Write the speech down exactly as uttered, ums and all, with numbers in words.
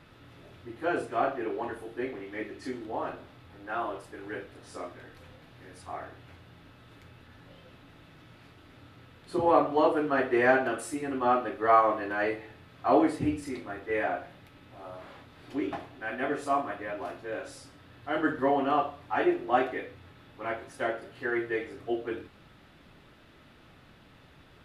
Because God did a wonderful thing when he made the two one, and now it's been ripped asunder, and it's hard. So I'm loving my dad, and I'm seeing him on the ground, and I, I always hate seeing my dad uh, weak, and I never saw my dad like this. I remember growing up, I didn't like it when I could start to carry things and open